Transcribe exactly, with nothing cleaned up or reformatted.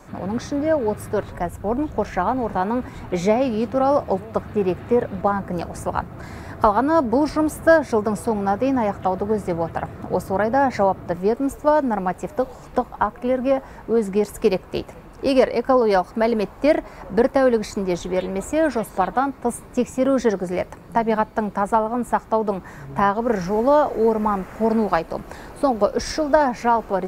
Оның ішінде отыз төрт кәсіпорын қоршаған ортаның жай-күйі туралы ұлттық деректер банкіне қосылған. Қалғаны бұл жұмысты жылдың соңына дейін аяқтауды көздеп отыр. Осы орайда жауапты ведомство нормативтік құқықтық актілерге өзгеріс керек дейді. Егер экологиялық мәліметтер бір тәулік ішінде жіберілмесе, жоспардан тыс тексеру жүргізіледі. Табиғаттың тазалығын сақтаудың тағы бір жолы орман қорын ұлғайту. Соңғы үш жылда жалпы